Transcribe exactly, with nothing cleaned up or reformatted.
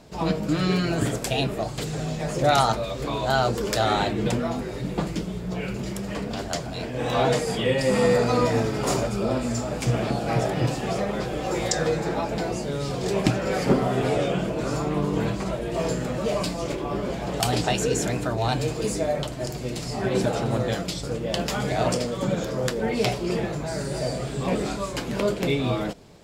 Mmm, this is painful. Draw. Oh god. God help me. Yeah. Calling Pisces, swing for one. Exception one damage. Go. Hey.